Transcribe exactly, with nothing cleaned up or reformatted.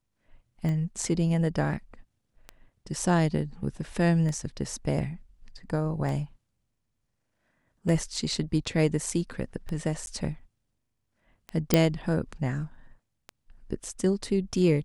and, sitting in the dark, decided with the firmness of despair to go away, lest she should betray the secret that possessed her, a dead hope now, but still too dear